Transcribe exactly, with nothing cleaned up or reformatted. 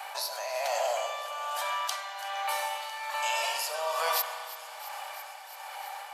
This man, he's over.